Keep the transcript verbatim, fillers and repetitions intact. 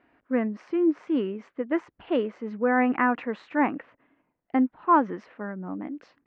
Rym soon sees that this pace is wearing out her strength, and pauses for a moment.